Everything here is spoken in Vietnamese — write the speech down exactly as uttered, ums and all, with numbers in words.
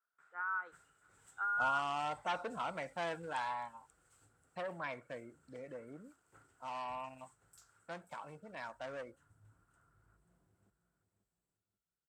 Rồi. À... À, tao tính hỏi mày thêm là theo mày thì địa điểm uh, nên chọn như thế nào? Tại vì